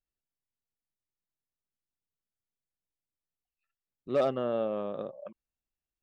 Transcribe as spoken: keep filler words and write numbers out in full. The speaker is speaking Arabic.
لا انا